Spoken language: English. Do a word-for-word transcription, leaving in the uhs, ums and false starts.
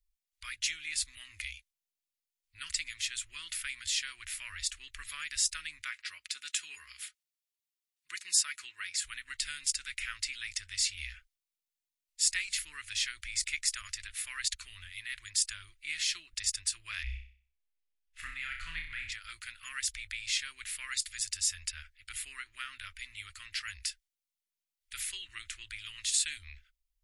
by Julius Mwangi. Nottinghamshire's world-famous Sherwood Forest will provide a stunning backdrop to the Tour of Britain cycle race when it returns to the county later this year. Stage four of the showpiece kick-started at Forest Corner in Edwinstowe, a short distance away from the iconic Major Oaken R S P B Sherwood Forest Visitor Centre, before it wound up in Newark-on-Trent. The full route will be launched soon,